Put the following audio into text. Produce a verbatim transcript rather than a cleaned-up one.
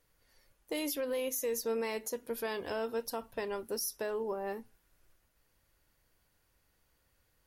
These releases were made to prevent overtopping of the spillway.